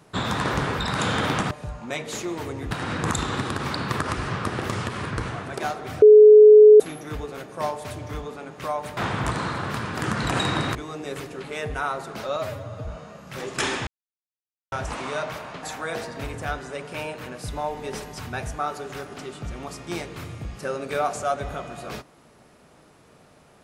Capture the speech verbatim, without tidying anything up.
Make sure when you're... My guys will be two dribbles and a cross, two dribbles and a cross. Doing this with your head and eyes are up. Okay, eyes to be up. Reps as many times as they can in a small distance. Maximize those repetitions. And once again, tell them to go outside their comfort zone.